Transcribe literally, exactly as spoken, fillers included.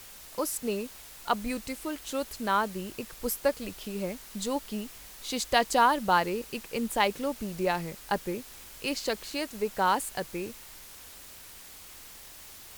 ਉਸ ਨੇ 'a beautiful truth' ਨਾਂ ਦੀ ਇੱਕ ਪੁਸਤਕ ਲਿਖੀ ਹੈ ਜੋ ਕੀ ਸ਼ਿਸ਼ਟਾਚਾਰ ਬਾਰੇ ਇੱਕ ਐੱਨਸਾਈਕਲੋਪੀਡੀਆ ਹੈ ਅਤੇ ਇਹ ਸ਼ਖਸੀਅਤ ਵਿਕਾਸ ਅਤੇ